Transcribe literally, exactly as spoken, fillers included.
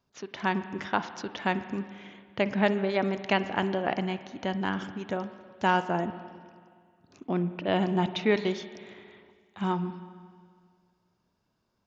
zu tanken, Kraft zu tanken, dann können wir ja mit ganz anderer Energie danach wieder da sein. Und äh, natürlich ähm,